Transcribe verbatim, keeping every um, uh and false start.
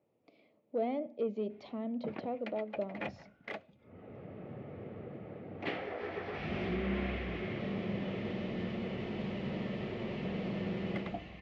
When is it time to talk about guns?